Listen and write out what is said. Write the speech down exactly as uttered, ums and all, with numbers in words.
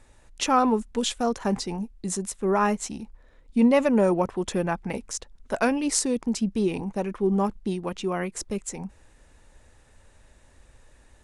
Charm of bushveld hunting is its variety. You never know what will turn up next, the only certainty being that it will not be what you are expecting.